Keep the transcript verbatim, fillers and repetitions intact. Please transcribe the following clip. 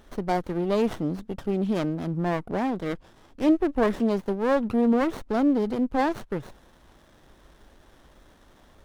about the relations between him and Mark Wilder in proportion as the world grew more splendid and prosperous.